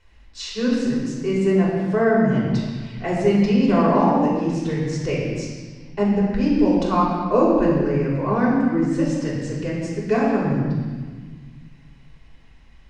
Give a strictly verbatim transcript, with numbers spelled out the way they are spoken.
Massachusetts is in a ferment, as indeed are all the eastern states, and the people talk openly of armed resistance against the government.